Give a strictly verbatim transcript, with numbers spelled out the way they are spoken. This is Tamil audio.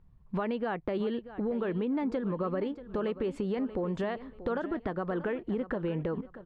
வணிக அட்டையில் உங்கள் மின்னஞ்சல் முகவரி, தொலைபேசி எண் போன்ற தொடர்பு தகவல்கள் இருக்க வேண்டும்.